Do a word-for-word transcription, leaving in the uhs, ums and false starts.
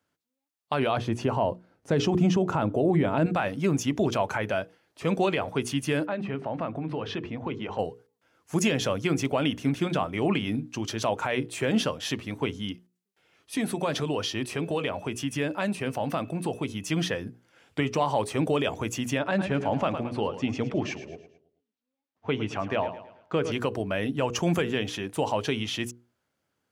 二月二十七号，在收听收看国务院安办应急部召开的全国两会期间安全防范工作视频会议后，福建省应急管理厅厅长刘林主持召开全省视频会议，迅速贯彻落实全国两会期间安全防范工作会议精神，对抓好全国两会期间安全防范工作进行部署。会议强调，各级各部门要充分认识做好这一时期